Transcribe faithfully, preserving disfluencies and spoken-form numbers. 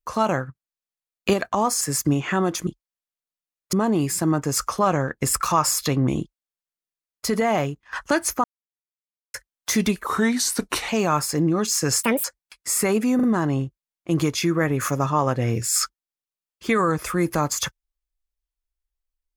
clutter. It asks me how much money some of this clutter is costing me. Today, let's find to decrease the chaos in your systems, save you money, and get you ready for the holidays. Here are three thoughts to